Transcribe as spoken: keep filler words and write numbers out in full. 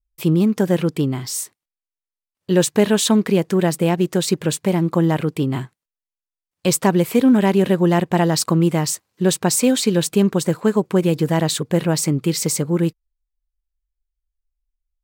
Cimiento de rutinas. Los perros son criaturas de hábitos y prosperan con la rutina. Establecer un horario regular para las comidas, los paseos y los tiempos de juego puede ayudar a su perro a sentirse seguro y